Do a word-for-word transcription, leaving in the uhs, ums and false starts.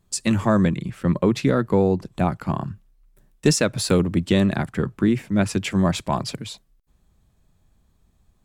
in Harmony from O T R gold dot com. This episode will begin after a brief message from our sponsors.